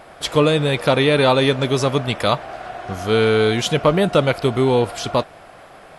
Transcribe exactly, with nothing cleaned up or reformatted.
kolejnej kariery, ale jednego zawodnika. W, już nie pamiętam, jak to było w przypadku